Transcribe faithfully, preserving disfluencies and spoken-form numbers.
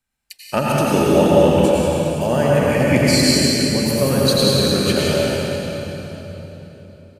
After the long autumn, I am happy to see that my thighs don't have a channel.